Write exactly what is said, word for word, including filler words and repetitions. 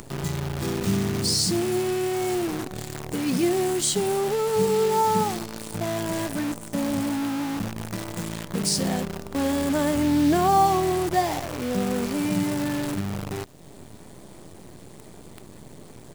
See the usual of everything, except when I know that you're here.